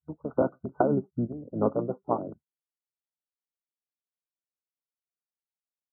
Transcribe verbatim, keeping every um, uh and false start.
zugverstärkten Teilzügen in Nordrhein-Westfalen.